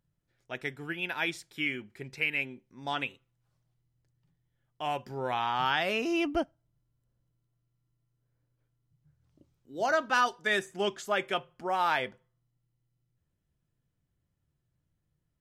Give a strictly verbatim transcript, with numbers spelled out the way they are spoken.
Like a green ice cube containing money. A bribe? What about this looks like a bribe?